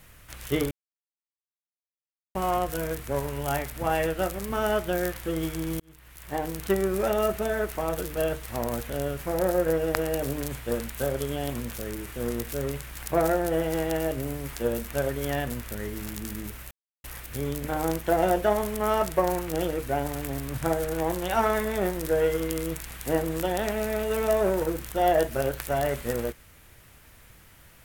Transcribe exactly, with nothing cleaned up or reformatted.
See, fathers go likewise of mother's seed, and two of her father's best horses wherein stood thirty and three, three, three, wherein stood thirty and three. He mounted on a bony brown, and her on the iron grey, and there the road side by side till it